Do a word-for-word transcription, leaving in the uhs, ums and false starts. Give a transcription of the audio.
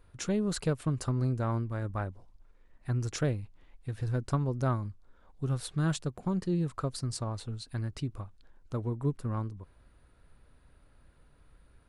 The tray was kept from tumbling down by a Bible, and the tray, if it had tumbled down, would have smashed a quantity of cups and saucers and a teapot that were grouped around the book.